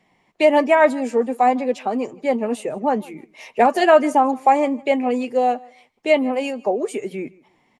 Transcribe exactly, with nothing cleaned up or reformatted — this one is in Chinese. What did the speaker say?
变成第二句的时候，就发现这个场景变成了玄幻剧，然后再到第三个发现变成了一个变成了一个狗血剧，